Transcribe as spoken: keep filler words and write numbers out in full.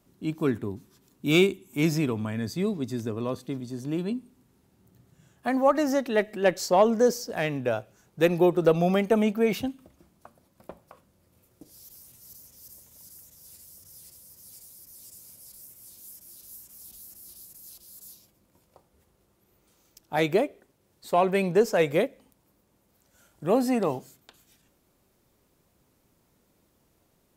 equal to a a zero minus u, which is the velocity which is leaving. And what is it? Let let us solve this and uh, then go to the momentum equation. I get, solving this I get rho zero